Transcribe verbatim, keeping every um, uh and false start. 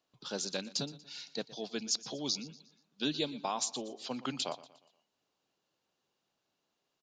Präsidenten der Provinz Posen William Barstow von Guenther.